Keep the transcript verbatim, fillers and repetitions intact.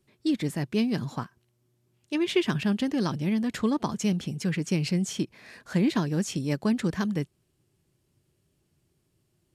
一直在边缘化。因为市场上针对老年人的除了保健品就是健身器，很少有企业关注他们的